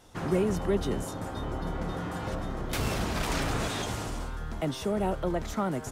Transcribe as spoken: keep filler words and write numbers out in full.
raise bridges, and short out electronics